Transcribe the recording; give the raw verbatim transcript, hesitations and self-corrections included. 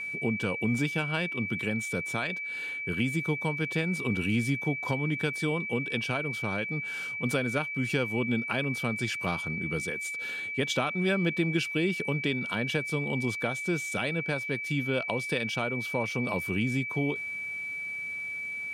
unter Unsicherheit und begrenzter Zeit, Risikokompetenz und Risikokommunikation und Entscheidungsverhalten. Und seine Sachbücher wurden in einundzwanzig Sprachen übersetzt. Jetzt starten wir mit dem Gespräch und den Einschätzungen unseres Gastes, seine Perspektive aus der Entscheidungsforschung auf Risiko.